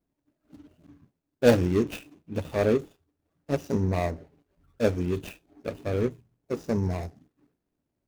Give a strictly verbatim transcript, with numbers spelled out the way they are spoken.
Ahyeǧ, lexṛif, asemmaḍ. Ahyeǧ, lexṛif, asemmaḍ.